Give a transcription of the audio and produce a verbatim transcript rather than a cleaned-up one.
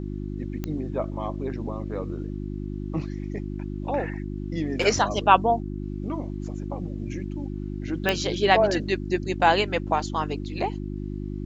et puis immédiatement après, je bois un verre de lait. Oh! Et ça, c'est pas bon? Non, ça, c'est pas bon du tout. Je mais j'ai l'habitude de, de préparer mes poissons avec du lait.